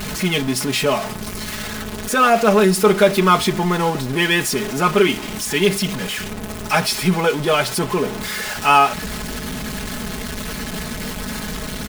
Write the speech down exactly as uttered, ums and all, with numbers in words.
vždycky někdy slyšela. Celá tahle historka ti má připomenout dvě věci. Za prvý, stejně chcípneš. Ať ty vole uděláš cokoliv. A